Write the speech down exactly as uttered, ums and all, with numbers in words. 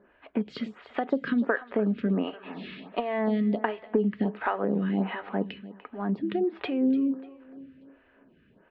It's just such a comfort thing for me. And I think that's probably why I have like one, sometimes two